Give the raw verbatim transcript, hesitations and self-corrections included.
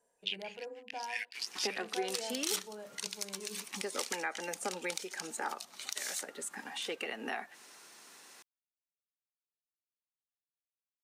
bit of green tea. Just open it up and then some green tea comes out there, so I just kind of shake it in there.